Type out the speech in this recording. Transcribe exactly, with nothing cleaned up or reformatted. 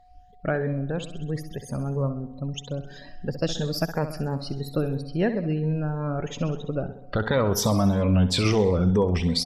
правильно, да, что быстрость самое главное, потому что достаточно высока цена в себестоимости ягоды именно ручного труда. Какая вот самая, наверное, тяжелая должность